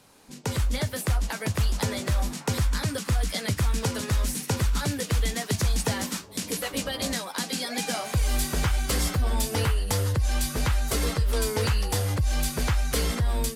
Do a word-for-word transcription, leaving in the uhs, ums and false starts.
Never stop, I repeat, and I know I'm the plug and I come with the most. On the beat, I never change that, cause everybody know I be on the go. Just call me for delivery.